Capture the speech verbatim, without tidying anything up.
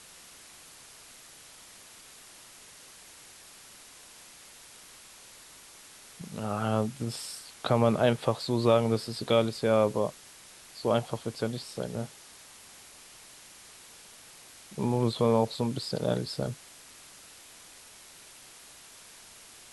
Ja, das kann man einfach so sagen, dass es egal ist, ja, aber so einfach wird's ja nicht sein, ne? Muss man auch so ein bisschen ehrlich sein.